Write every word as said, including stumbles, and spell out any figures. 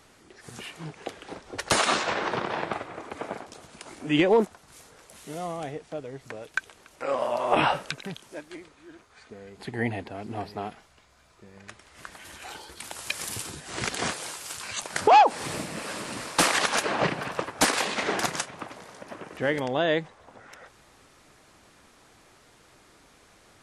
Did you get one? No, I hit feathers, but... Oh. It's a greenhead Todd. No, it's not. Woo! Dragging a leg.